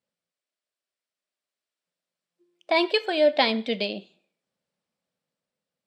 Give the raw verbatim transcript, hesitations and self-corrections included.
Thank you for your time today.